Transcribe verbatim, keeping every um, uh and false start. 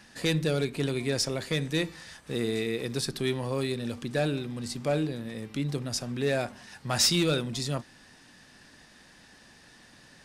gente, a ver qué es lo que quiere hacer la gente. Eh, entonces tuvimos hoy en el hospital municipal, en Pinto, una asamblea masiva de muchísimas